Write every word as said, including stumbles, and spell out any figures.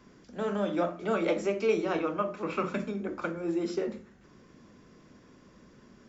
no no you're no exactly ya you're not prolonging the conversation